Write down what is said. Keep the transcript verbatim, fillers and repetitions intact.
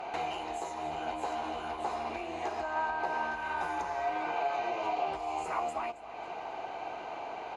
Sounds like